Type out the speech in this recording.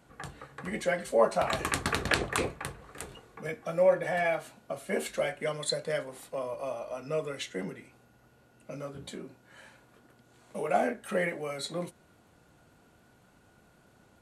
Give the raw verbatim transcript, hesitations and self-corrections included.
you can strike it four times. But in order to have a fifth strike, you almost have to have a, uh, uh, another extremity, another two. But what I created was a little